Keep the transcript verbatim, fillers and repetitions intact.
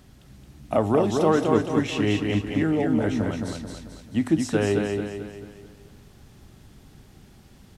I've really, I've really started, started to appreciate, to appreciate imperial, imperial measurements. measurements. You could, you could say, say